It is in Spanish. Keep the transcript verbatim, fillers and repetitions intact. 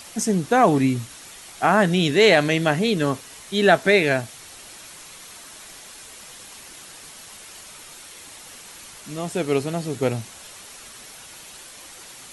Centauri. Ah, ni idea, me imagino. Y la pega. No sé, pero suena súper.